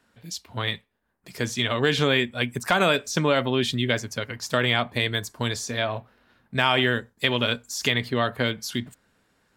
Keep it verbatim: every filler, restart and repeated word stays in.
at this point, because, you know, originally, like, it's kind of like similar evolution you guys have took, like starting out payments, point of sale. Now you're able to scan a Q R code, sweep